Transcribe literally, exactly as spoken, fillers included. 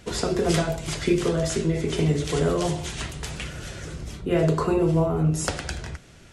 Something about these people are significant as well. Yeah, the Queen of Wands.